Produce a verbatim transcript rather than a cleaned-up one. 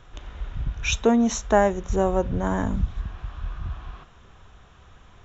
что не ставит заводная